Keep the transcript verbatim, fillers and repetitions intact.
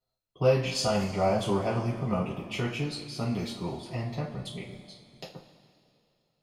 Pledge signing drives were heavily promoted at churches, Sunday schools, and temperance meetings.